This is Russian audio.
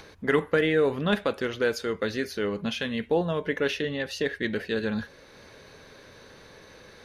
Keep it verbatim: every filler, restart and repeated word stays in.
Группа Рио вновь подтверждает свою позицию в отношении полного прекращения всех видов ядерных